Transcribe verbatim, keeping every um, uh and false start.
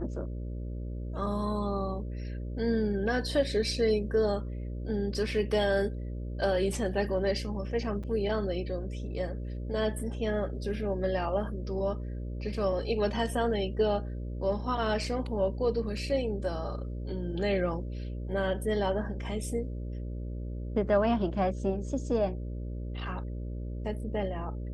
子。哦，嗯，那确实是一个，嗯，就是跟，呃，以前在国内生活非常不一样的一种体验。那今天就是我们聊了很多这种异国他乡的一个文化生活过渡和适应的，嗯，内容。那今天聊得很开心，是的，我也很开心，谢谢。好，下次再聊。